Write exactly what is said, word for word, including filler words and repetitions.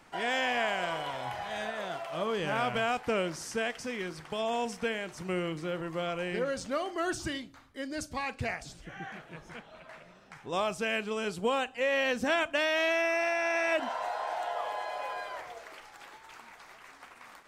Yeah. yeah. Oh, yeah. How about those sexy as balls dance moves, everybody? There is no mercy in this podcast. Los Angeles, what is happening?